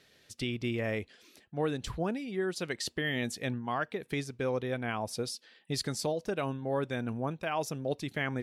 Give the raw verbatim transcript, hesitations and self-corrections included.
D D A. More than twenty years of experience in market feasibility analysis. He's consulted on more than one thousand multifamily